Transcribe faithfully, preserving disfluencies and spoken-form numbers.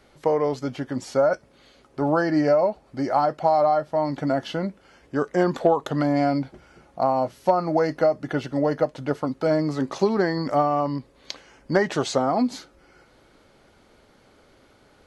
photos that you can set, the radio, the iPod, iPhone connection, your import command, uh, fun wake up because you can wake up to different things, including um, nature sounds.